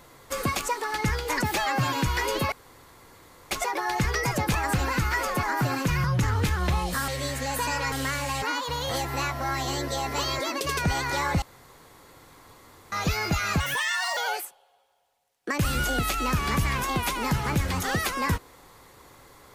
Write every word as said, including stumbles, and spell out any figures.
My name is no, my sign is no, my number is no.